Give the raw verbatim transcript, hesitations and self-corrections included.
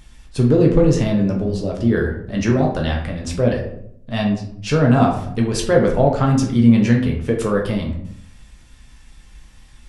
So Billy put his hand in the bull's left ear and drew out the napkin and spread it. And sure enough, it was spread with all kinds of eating and drinking fit for a king.